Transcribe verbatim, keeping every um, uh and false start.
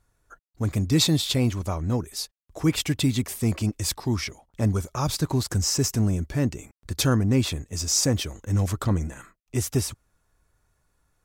When conditions change without notice, quick strategic thinking is crucial. And with obstacles consistently impending, determination is essential in overcoming them. It's this